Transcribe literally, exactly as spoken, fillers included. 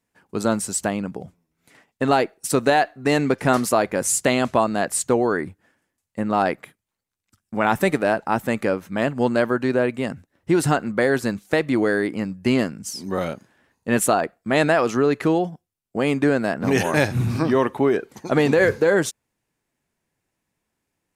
was unsustainable. And like, so that then becomes like a stamp on that story. And like, when I think of that, I think of, man, we'll never do that again. He was hunting bears in February in dens. Right. And it's like, man, that was really cool. We ain't doing that no more. You ought to quit. I mean, there, there's